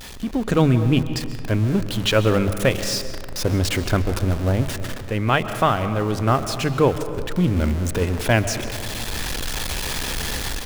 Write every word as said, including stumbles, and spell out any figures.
"People could only meet and look each other in the face," said Mister Templeton at length, "they might find there was not such a gulf between them as they had fancied."